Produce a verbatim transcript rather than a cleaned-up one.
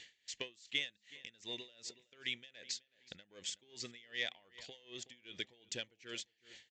exposed skin in as little as thirty minutes. A number of schools in the area are closed due to the cold temperatures.